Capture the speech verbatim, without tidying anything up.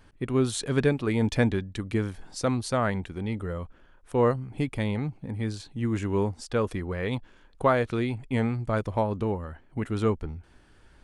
It was evidently intended to give some sign to the Negro, for he came, in his usual stealthy way, quietly in by the hall door, which was open.